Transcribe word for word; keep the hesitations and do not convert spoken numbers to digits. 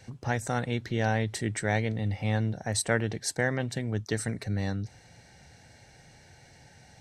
Python A P I to Dragon in hand, I started experimenting with different commands.